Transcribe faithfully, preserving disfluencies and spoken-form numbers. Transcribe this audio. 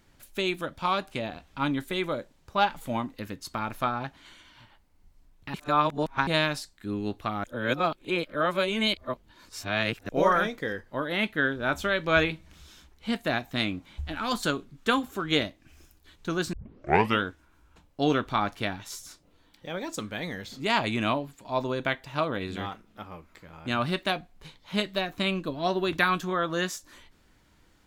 favorite podcast, on your favorite platform, if it's Spotify, Apple Podcast, Google Podcast, or, or Anchor. Or Anchor. That's right, buddy. Hit that thing. And also, don't forget to listen to other older podcasts. Yeah, we got some bangers. Yeah, you know, all the way back to Hellraiser. Not, oh, God. You know, hit that hit that thing, go all the way down to our list.